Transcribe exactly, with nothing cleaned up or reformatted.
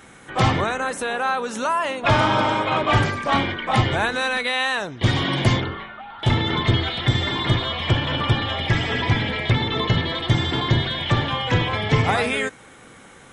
When I said I was lying, and then again. I hear